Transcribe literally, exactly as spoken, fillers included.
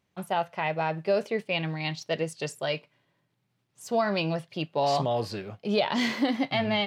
South Kaibab, go through Phantom Ranch that is just like swarming with people. Small zoo. Yeah. And mm-hmm. then